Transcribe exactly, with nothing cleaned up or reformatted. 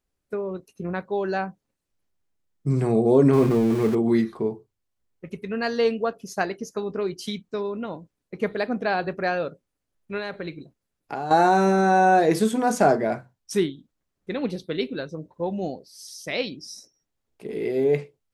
que tiene una cola, No, no, no, no lo ubico. el que tiene una lengua que sale que es como otro bichito, no, el que pelea contra Depredador, no una película. Ah, eso es una saga. Sí, tiene muchas películas, son como seis. ¿Qué?